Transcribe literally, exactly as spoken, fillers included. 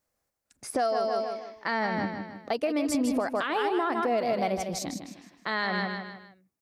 So, um, like I mentioned before, I am not good at meditation. Um,